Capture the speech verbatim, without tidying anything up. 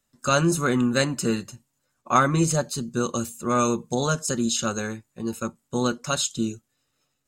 Guns were invented. Armies had to build, uh, throw bullets at each other, and if a bullet touched you,